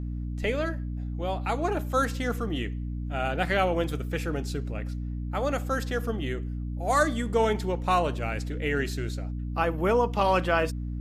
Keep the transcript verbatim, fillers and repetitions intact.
Taylor? Well, I want to first hear from you. Uh, Nakagawa wins with a fisherman suplex. I want to first hear from you. Are you going to apologize to Eiri Sousa? I will apologize.